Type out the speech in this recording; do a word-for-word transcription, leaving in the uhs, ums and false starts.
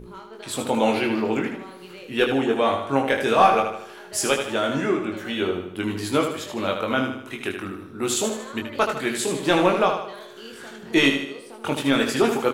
qui sont en danger aujourd'hui. Il y a beau y avoir un plan cathédrale, c'est vrai qu'il y a un mieux depuis deux mille dix-neuf, puisqu'on a quand même pris quelques leçons, mais pas toutes les leçons, bien loin de là. Et quand il y a un accident, il faut quand